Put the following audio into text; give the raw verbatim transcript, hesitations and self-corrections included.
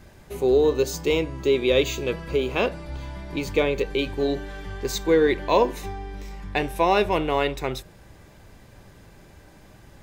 Therefore, the standard deviation of p hat is going to equal the square root of, and five on nine times